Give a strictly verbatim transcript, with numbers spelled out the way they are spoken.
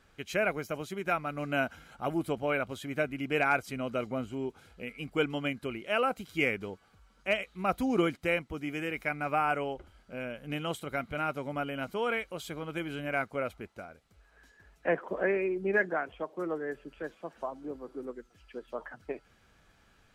Che c'era questa possibilità, ma non ha avuto poi la possibilità di liberarsi, no, dal Guangzhou eh, in quel momento lì. E allora ti chiedo, è maturo il tempo di vedere Cannavaro eh, nel nostro campionato come allenatore, o secondo te bisognerà ancora aspettare? Ecco, e mi riaggancio a quello che è successo a Fabio per quello che è successo anche a me.